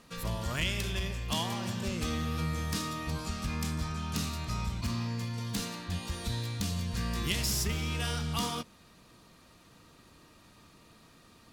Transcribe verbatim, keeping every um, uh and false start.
for alle øjne. Jeg ser dig og